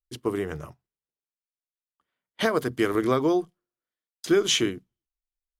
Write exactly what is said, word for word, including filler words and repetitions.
по временам. Have — это первый глагол. Следующий